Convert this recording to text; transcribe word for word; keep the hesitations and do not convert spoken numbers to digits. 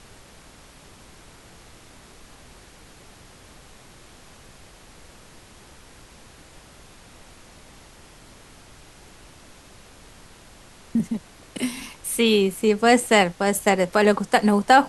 Sí, sí, puede ser, puede ser. Después lo gusta- nos gustaba